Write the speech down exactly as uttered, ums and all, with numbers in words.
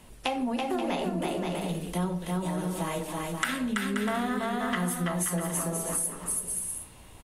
É muito bem, bem, bem. Então, então ela vai, vai animar as nossas ações.